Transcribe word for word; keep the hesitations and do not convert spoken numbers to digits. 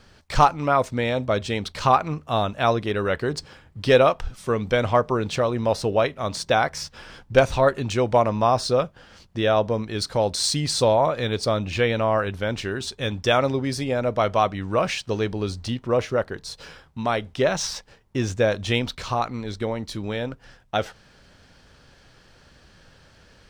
Cottonmouth Man by James Cotton on Alligator Records. Get Up from Ben Harper and Charlie Musselwhite on Stax. Beth Hart and Joe Bonamassa. The album is called Seesaw, and it's on J and R Adventures. And Down in Louisiana by Bobby Rush. The label is Deep Rush Records. My guess is that James Cotton is going to win. I've